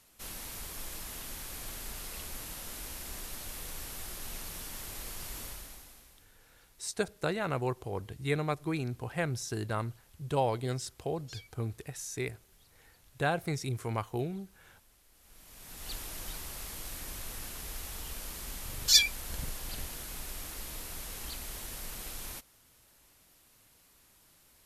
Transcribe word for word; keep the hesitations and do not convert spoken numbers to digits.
Stötta gärna vår podd genom att gå in på hemsidan dagenspodd punkt se. Där finns information